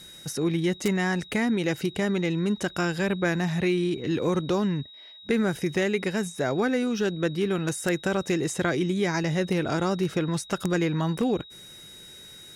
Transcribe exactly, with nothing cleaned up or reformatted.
مسؤوليتنا الكاملة في كامل المنطقة غرب نهر الأردن بما في ذلك غزة، ولا يوجد بديل للسيطرة الإسرائيلية على هذه الأراضي في المستقبل المنظور.